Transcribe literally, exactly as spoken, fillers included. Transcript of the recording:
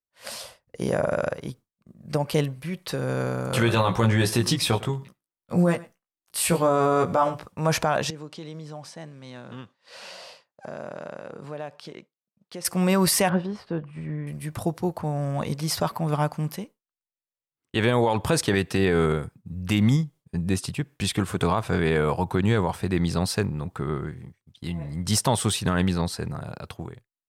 Et, euh, et dans quel but euh... Tu veux dire d'un point de vue esthétique surtout? Ouais. Sur, euh, bah on, moi, je parle, j'évoquais les mises en scène, mais euh, mmh. euh, voilà, qu'est-ce qu'on met au service du, du propos qu'on, et de l'histoire qu'on veut raconter? Il y avait un WordPress qui avait été euh, démis, destitué, puisque le photographe avait euh, reconnu avoir fait des mises en scène. Donc, euh, il y a une, une distance aussi dans la mise en scène à, à trouver.